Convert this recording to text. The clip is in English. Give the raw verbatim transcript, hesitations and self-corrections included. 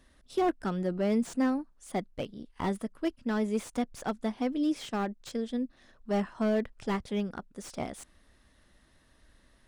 "Here come the bairns now," said Peggy, as the quick, noisy steps of the heavily shod children were heard clattering up the stairs.